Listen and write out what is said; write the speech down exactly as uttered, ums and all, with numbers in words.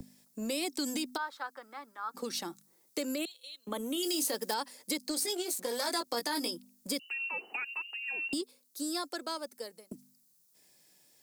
में तुंदी भाशा कन्नै नाखुश आं ते में एह् मन्नी नहीं सकदा जे तुसें गी इस गल्ला दा पता नेईं जे कि'यां प्रभावत करदे न।